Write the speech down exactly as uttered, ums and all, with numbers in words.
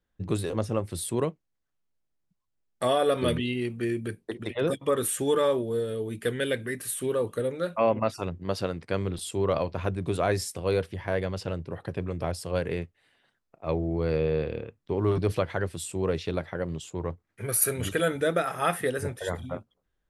جزء مثلا في الصورة، اه لما بي بي بي بت- كده. بتكبر الصورة و- ويكمل لك بقية الصورة والكلام ده. اه مثلا مثلا تكمل الصورة، او تحدد جزء عايز تغير فيه حاجة، مثلا تروح كاتب له انت عايز تغير ايه، او آه، تقول له يضيف لك حاجة في الصورة، يشيل لك حاجة من الصورة. بس دي المشكلة ان ده بقى عافية لازم محتاجة تشتريه.